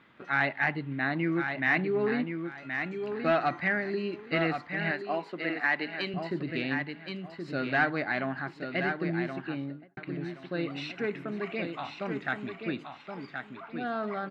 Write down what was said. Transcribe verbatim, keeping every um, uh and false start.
I added manual, I manually, manually, manually, but apparently it is apparently it has also been added into the game, added into the so game. that way I don't have to so edit the music in. I can just play it straight from the game. Oh, don't attack me, please. Don't attack me, please.